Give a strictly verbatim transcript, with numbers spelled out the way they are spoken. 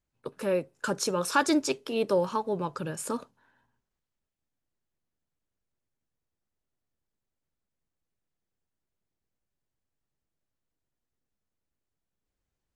이렇게 같이 막 사진 찍기도 하고 막 그랬어?